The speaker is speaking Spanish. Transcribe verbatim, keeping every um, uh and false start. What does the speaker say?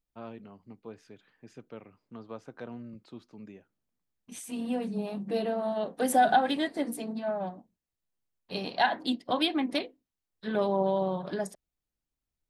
Ay, no, no puede ser. Ese perro nos va a sacar un susto un día. Sí, oye, pero pues a- ahorita te enseño. Eh, ah, y obviamente lo, las